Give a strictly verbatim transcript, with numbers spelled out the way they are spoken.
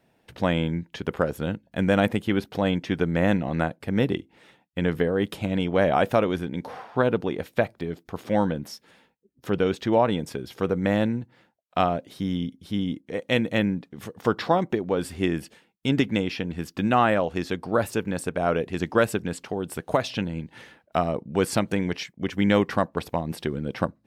plain to the president. And then I think he was plain to the men on that committee in a very canny way. I thought it was an incredibly effective performance for those two audiences. For the men, uh, he he and and for, for Trump, it was his indignation, his denial, his aggressiveness about it, his aggressiveness towards the questioning uh, was something which which we know Trump responds to, and that Trump